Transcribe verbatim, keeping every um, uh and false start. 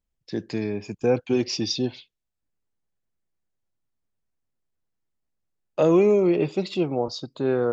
C'était, c'était un peu excessif. Ah oui, oui, oui, effectivement, c'était